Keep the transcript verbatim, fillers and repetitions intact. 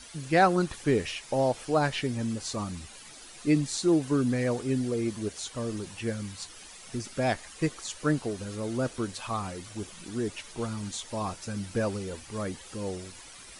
Gallant fish, all flashing in the sun, in silver mail inlaid with scarlet gems, his back thick sprinkled as a leopard's hide with rich brown spots and belly of bright gold.